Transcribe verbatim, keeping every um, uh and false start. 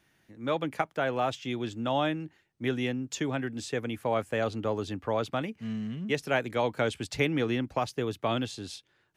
Melbourne Cup Day last year was nine million two hundred seventy-five thousand dollars in prize money. Mm-hmm. Yesterday at the Gold Coast was ten million dollars, plus there was bonuses